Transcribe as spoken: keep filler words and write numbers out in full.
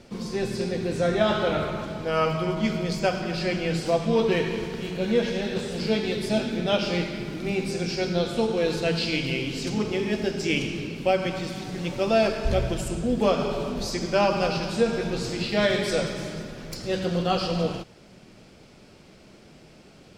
в следственных изоляторах, в других местах лишения свободы. И, конечно, это служение церкви нашей имеет совершенно особое значение. И сегодня этот день памяти святителя Николая как бы сугубо всегда в нашей церкви посвящается этому нашему